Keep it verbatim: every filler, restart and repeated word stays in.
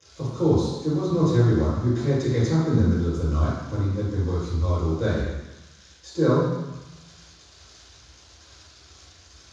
Of course, it was not everyone who cared to get up in the middle of the night when he had been working hard all day. Still,